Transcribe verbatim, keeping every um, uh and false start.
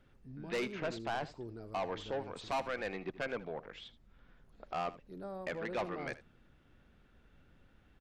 They trespassed our so sovereign and independent borders. Uh, every government